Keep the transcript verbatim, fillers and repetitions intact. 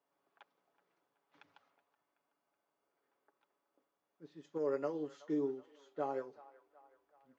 This is for an old school style